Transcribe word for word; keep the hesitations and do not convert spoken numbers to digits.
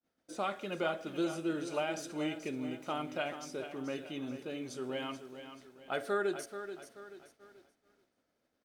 Talking about the visitors last week and the contacts that you're making and things around, I've heard it's